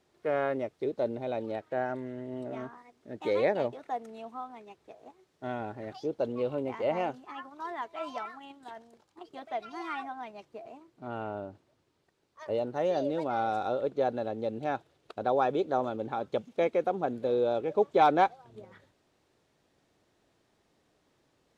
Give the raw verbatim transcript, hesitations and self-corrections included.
uh, nhạc trữ tình hay là nhạc um, dạ, trẻ rồi? Nhạc trữ tình nhiều hơn là nhạc trẻ. À, nhạc trữ tình nhiều hơn nhạc dạ, trẻ ha. Ai cũng nói là cái giọng em là nhạc trữ tình nó hay hơn là nhạc trẻ. À, thì anh thấy là nếu mà ở ở trên này là nhìn ha, là đâu ai biết đâu mà mình chụp cái cái tấm hình từ cái khúc trên đó. Dạ.